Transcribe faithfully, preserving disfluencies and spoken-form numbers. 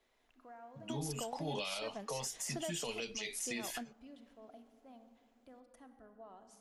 douze coureurs constituent son objectif.